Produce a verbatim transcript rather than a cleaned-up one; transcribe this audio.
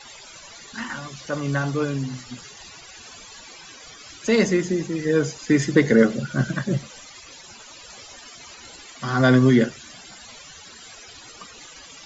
Ah, está minando en... Sí, sí, sí, sí, es, sí, sí te creo. Ah, dale, muy bien.